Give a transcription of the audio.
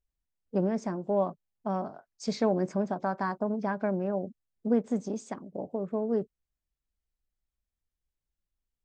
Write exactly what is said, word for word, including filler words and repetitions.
有没有想过，呃，其实我们从小到大都压根儿没有为自己想过，或者说为